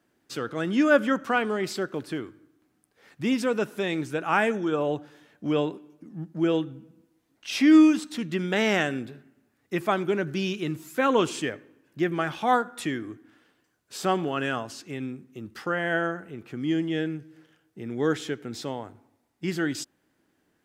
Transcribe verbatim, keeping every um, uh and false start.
circle, and you have your primary circle too. These are the things that I will, will, will choose to demand if I'm going to be in fellowship, give my heart to someone else in, in prayer, in communion, in worship, and so on. These are